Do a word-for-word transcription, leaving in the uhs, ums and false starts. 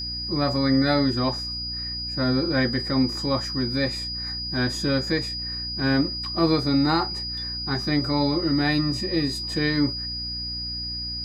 levelling those off so that they become flush with this uh, surface. Um, other than that, I think all that remains is to